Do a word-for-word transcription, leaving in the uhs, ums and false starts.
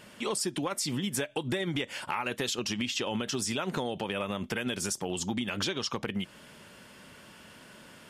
I o sytuacji w lidze, o Dębie, ale też oczywiście o meczu z Ilanką opowiada nam trener zespołu z Gubina Grzegorz Kopernik.